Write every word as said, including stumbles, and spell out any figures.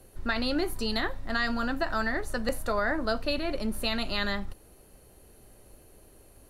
My name is Dina, and I am one of the owners of this store located in Santa Ana.